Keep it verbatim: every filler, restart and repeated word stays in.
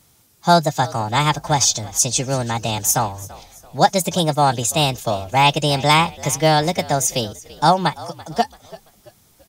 Hold the fuck on, I have a question, since you ruined my damn song. What does the King of R and B stand for? Raggedy and black? Cause girl, look at those feet. Oh my... Girl.